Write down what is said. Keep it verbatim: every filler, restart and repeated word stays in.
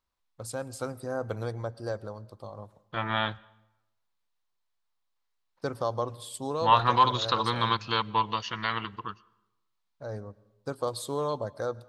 بس احنا بنستخدم فيها برنامج ماتلاب لو انت تعرفه. تمام. ترفع برضو الصورة ما وبعد احنا كده برضو بتعمل عليها استخدمنا مثلا. ماتلاب برضو عشان نعمل البروجكت. ايوه. ترفع الصورة وبعد كده